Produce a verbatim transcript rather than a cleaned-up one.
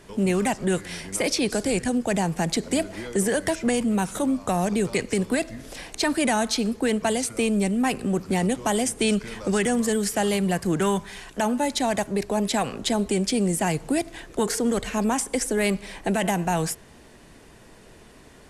Nếu đạt được, sẽ chỉ có thể thông qua đàm phán trực tiếp giữa các bên mà không có điều kiện tiên quyết. Trong khi đó, chính quyền Palestine nhấn mạnh một nhà nước Palestine với Đông Jerusalem là thủ đô, đóng vai trò đặc biệt quan trọng trong tiến trình giải quyết cuộc xung đột Hamas-Israel và đảm bảo